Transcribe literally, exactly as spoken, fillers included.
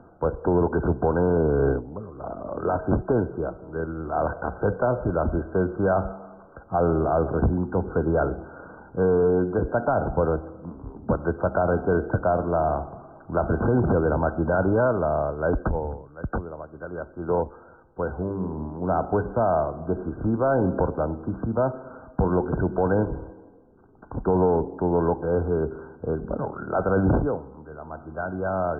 pues todo lo que supone bueno, la, la asistencia de la, a las casetas y la asistencia al, al recinto ferial. Eh, destacar, bueno, pues destacar, hay que destacar la, la presencia de la maquinaria. La, la, expo, la expo de la maquinaria ha sido pues un, una apuesta decisiva, importantísima, por lo que supone todo, todo lo que es eh, eh, bueno, la tradición de la maquinaria